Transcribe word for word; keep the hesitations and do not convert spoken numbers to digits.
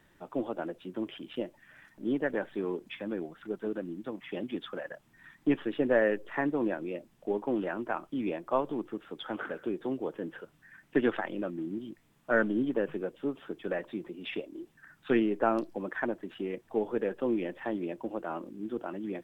啊共和党的集中体现。民意代表是由全美五十个州的民众选举出来的，因此现在参众两院国共两党议员高度支持川普的对中国政策，这就反映了民意，而民意的这个支持就来自于这些选民。所以当我们看到这些国会的众议员、参议员、共和党、民主党的议员